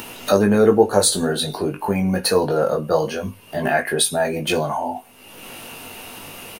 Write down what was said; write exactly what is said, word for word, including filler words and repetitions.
Other notable customers include Queen Matilda of Belgium and actress Maggie Gyllenhaal.